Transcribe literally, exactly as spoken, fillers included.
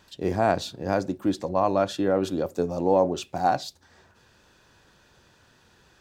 It has. It has decreased a lot last year. Obviously, after the law was passed,